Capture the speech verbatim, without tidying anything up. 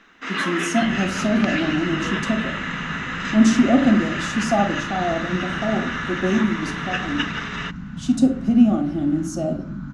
The Jews sent her servant woman, and she took it. When she opened it, she saw the child, and behold, the baby was crying. She took pity on him and said,